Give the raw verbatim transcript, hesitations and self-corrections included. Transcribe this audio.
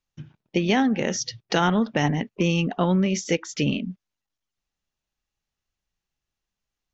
The youngest, Donald Bennett, being only sixteen.